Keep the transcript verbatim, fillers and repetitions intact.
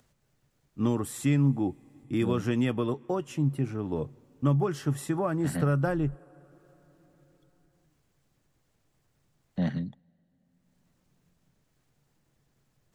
Нурсингу и его жене было очень тяжело, но больше всего они страдали...